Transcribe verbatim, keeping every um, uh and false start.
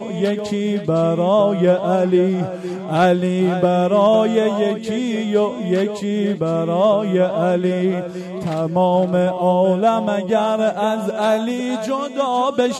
یکی برای علی، علی برای یکی و یکی برای علی. تمام عالم اگر از علی جدا بشه